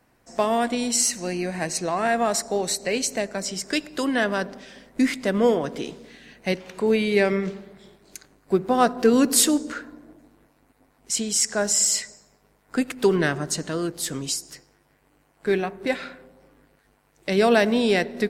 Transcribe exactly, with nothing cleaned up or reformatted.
paadis või ühes laevas koos teistega, siis kõik tunnevad ühtemoodi. Et kui, kui paat õõtsub, siis kas kõik tunnevad seda õõtsumist? Küllap jah. Ei ole nii, et